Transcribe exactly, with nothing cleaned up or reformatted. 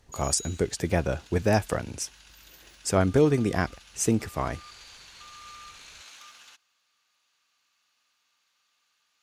podcasts and books together with their friends. So I'm building the app Syncify.